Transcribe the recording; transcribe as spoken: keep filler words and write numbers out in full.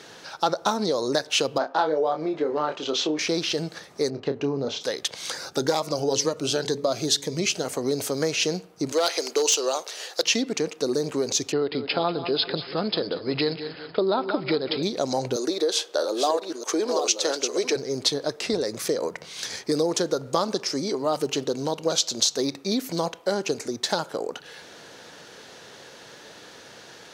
at the annual lecture by Arewa Media Writers Association in Kaduna State. The governor, who was represented by his Commissioner for Information, Ibrahim Dosara, attributed the lingering security challenges confronting the region to lack of unity among the leaders that allowed criminals turn the region into a killing field. He noted that banditry ravaging the northwestern state, if not urgently tackled,